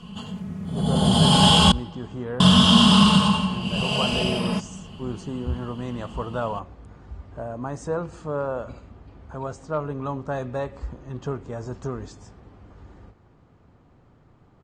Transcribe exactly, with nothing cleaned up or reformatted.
meet you here, and I hope one day we will see you in Romania for Dawa. Uh, myself, uh, I was traveling long time back in Turkey as a tourist.